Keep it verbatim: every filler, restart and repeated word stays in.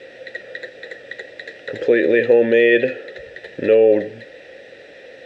Completely homemade, no